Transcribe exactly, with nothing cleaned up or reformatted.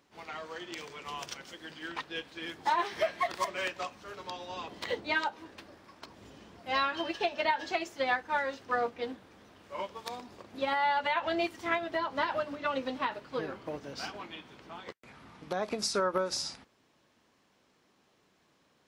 When our radio went off, I figured yours did too. We're going to turn them all off. Yep. Yeah, we can't get out and chase today. Our car is broken. Both of them? Yeah, that one needs a timing belt, and that one we don't even have a clue. Here, hold this. That one needs a tire. Back in service.